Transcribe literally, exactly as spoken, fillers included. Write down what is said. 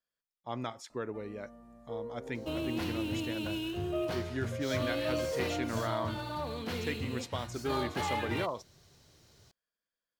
I'm not squared away yet. Um, I think I think we can understand that if you're feeling that hesitation around taking responsibility for somebody else,